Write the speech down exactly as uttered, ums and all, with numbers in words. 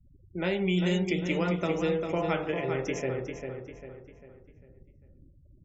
nine million twenty one thousand four hundred and ninety seven